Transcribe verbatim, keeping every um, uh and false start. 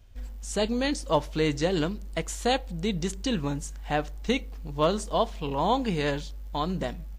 Segments of flagellum, except the distal ones, have thick whorls of long hairs on them.